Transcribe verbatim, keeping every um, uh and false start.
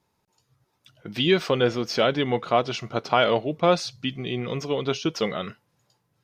Wir von der Sozialdemokratischen Partei Europas bieten Ihnen unsere Unterstützung an.